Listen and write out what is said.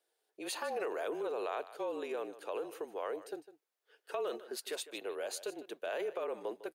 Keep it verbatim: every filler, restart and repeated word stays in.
He was hanging around with a lad called Leon Cullen from Warrington. Cullen has just been arrested in Dubai about a month ago.